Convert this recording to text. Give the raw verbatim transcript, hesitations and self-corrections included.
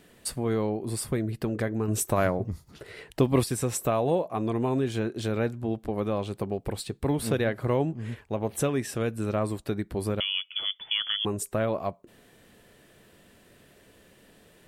svojou, so svojím hitom Gangnam Style. To proste sa stalo a normálne, že, že Red Bull povedal, že to bol proste prúser jak hrom, mm-hmm. lebo celý svet zrazu vtedy pozeral Gangnam Style a